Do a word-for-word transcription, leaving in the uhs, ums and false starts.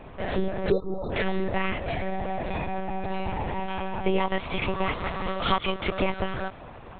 The other city hugging together.